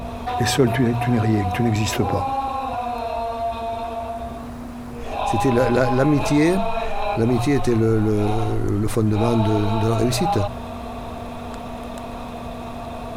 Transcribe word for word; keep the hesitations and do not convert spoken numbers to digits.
Et seul, tu, tu n'es rien, tu n'existes pas. C'était la, la, l'amitié, l'amitié était le, le, le fondement de, de la réussite.